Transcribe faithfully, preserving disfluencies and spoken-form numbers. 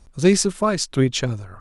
They suffice to each other.